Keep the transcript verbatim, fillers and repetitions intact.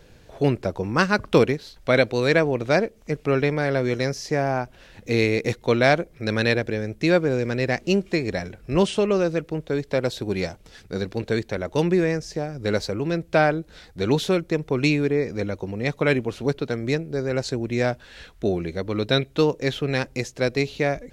junta con más actores para poder abordar el problema de la violencia eh, escolar de manera preventiva, pero de manera integral, no solo desde el punto de vista de la seguridad, desde el punto de vista de la convivencia, de la salud mental, del uso del tiempo libre, de la comunidad escolar y por supuesto también desde la seguridad pública. Por lo tanto, es una estrategia